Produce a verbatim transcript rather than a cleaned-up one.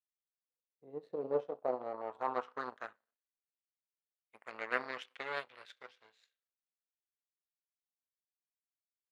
Es hermoso cuando nos damos cuenta y cuando vemos todas las cosas